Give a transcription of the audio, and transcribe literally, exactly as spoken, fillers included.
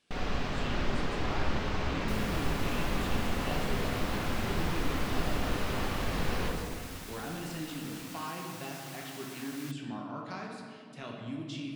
where I'm going to send you the five best expert interviews from our archives to help you achieve